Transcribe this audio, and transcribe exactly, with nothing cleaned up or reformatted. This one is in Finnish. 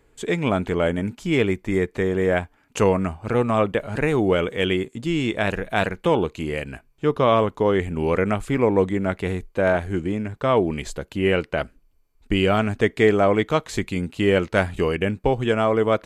englantilainen kielitieteilijä John Ronald Reuel eli J R R Tolkien, joka alkoi nuorena filologina kehittää hyvin kaunista kieltä. Pian tekeillä oli kaksikin kieltä, joiden pohjana olivat